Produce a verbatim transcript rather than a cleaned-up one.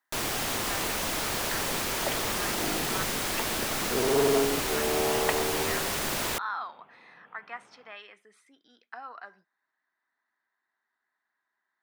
Oh, our guest today is the C E O of